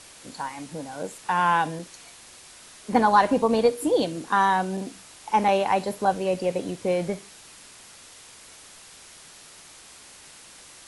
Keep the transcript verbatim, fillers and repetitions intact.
in time, who knows, um, than a lot of people made it seem. Um, and I, I just love the idea that you could